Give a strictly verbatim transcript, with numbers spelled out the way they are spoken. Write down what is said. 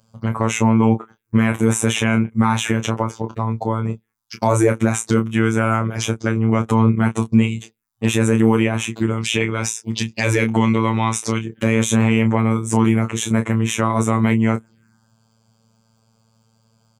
meg hasonlók, mert összesen másfél csapat fog tankolni, és azért lesz több győzelem esetleg nyugaton, mert ott négy, és ez egy óriási különbség lesz, úgyhogy ezért gondolom azt, hogy teljesen helyén van a Zolinak, és nekem is az a megnyilat